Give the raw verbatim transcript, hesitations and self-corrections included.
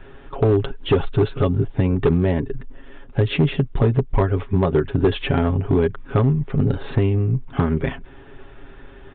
cold justice of the thing demanded that she should play the part of mother to this child who had come from the same convent.